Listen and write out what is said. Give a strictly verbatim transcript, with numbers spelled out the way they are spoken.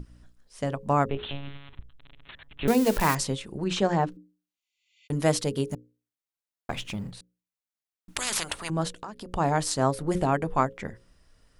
instead of barbecue. During the passage, we shall have investigate the questions. At present, we must occupy ourselves with our departure.